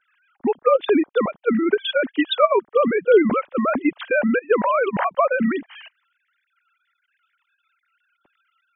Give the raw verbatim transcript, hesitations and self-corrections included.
Mutta selittämättömyydessään kissa auttaa meitä ymmärtämään itseämme ja maailmaa paremmin.